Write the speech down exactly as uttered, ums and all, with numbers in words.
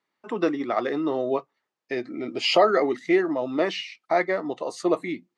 دليل على إن هو ال الشر أو الخير ما هماش حاجة متأصّلة فيه.